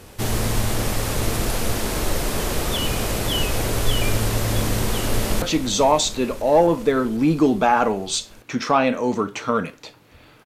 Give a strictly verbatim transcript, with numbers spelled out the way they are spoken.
Exhausted all of their legal battles to try and overturn it.